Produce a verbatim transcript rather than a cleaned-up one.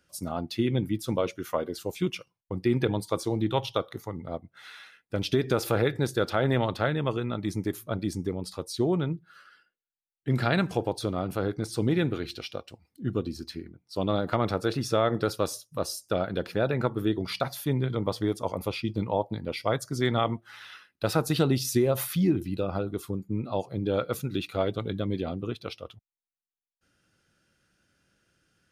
nahen Themen, wie zum Beispiel Fridays for Future und den Demonstrationen, die dort stattgefunden haben, dann steht das Verhältnis der Teilnehmer und Teilnehmerinnen an diesen, De- an diesen Demonstrationen in keinem proportionalen Verhältnis zur Medienberichterstattung über diese Themen, sondern dann kann man tatsächlich sagen, das, was, was da in der Querdenkerbewegung stattfindet und was wir jetzt auch an verschiedenen Orten in der Schweiz gesehen haben, das hat sicherlich sehr viel Widerhall gefunden, auch in der Öffentlichkeit und in der medialen Berichterstattung.